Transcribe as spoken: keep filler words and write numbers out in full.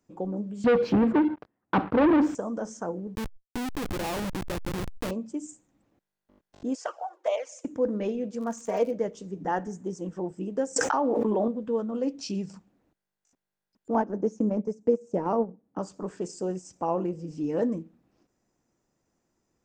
como objetivo a promoção da saúde integral dos adolescentes. Isso acontece por meio de uma série de atividades desenvolvidas ao longo do ano letivo. Um agradecimento especial aos professores Paulo e Viviane,